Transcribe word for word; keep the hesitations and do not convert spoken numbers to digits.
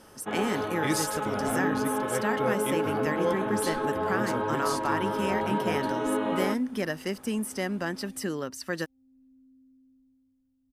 and irresistible desserts. Start by saving thirty-three percent with Prime on all body care and candles. Then get a fifteen stem bunch of tulips for just